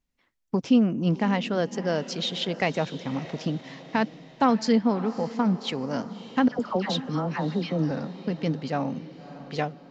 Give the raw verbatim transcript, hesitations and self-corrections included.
普汀，你刚才说的这个其实是盖浇薯条嘛？普汀，它到最后如果放久了，它的口感可能还会变得会变得比较比较